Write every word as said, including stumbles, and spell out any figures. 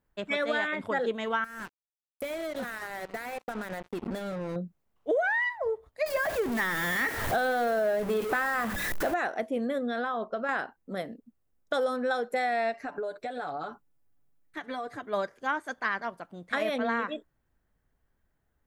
เจ๊เพราะเจ๊เป็นคนที่ไม่ว่างเจ๊เวลาได้ประมาณอาทิตย์หนึ่งว้าวก็เยอะอยู่นะเออดีป้าก็แบบอาทิตย์หนึ่งแล้วเราก็แบบเหมือนตกลงเราจะขับรถกันเหรอขับรถขับรถก็สตาร์ทออกจากกรุงเทพเปล่า